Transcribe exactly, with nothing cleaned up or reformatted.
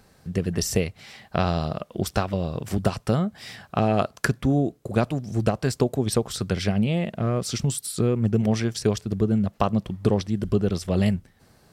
деветдесет а, остава водата, а, като когато водата е с толкова високо съдържание, а, всъщност меда може все още да бъде нападнат от дрожди и да бъде развален.